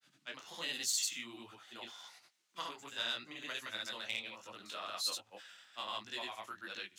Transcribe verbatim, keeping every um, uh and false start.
my plan is to, you know, talk with them, meet my friends, I want to hang out with them and stuff, so, um, they offered to